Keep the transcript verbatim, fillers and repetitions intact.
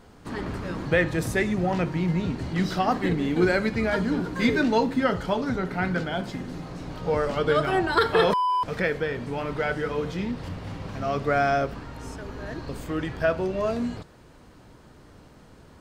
Babe, just say you want to be me. You copy me with everything I do. Even low-key, our colors are kind of matching. Or are they no, not? They're not. Oh. Okay, babe, you want to grab your O G? And I'll grab so good. the Fruity Pebble one.